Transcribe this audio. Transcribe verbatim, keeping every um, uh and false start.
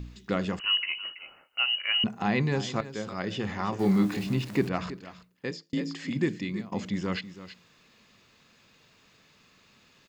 gleich auf. Eines hat der reiche Herr womöglich nicht gedacht. Es gibt viele Dinge auf dieser